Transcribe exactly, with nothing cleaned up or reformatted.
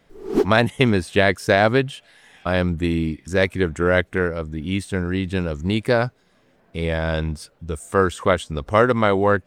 My name is Jack Savage. I am the executive director of the Eastern region of NECA. And the first question, the part of my work